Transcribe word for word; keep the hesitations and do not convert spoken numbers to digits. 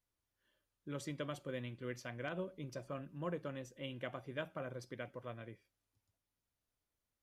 Los síntomas pueden incluir sangrado, hinchazón, moretones e incapacidad para respirar por la nariz.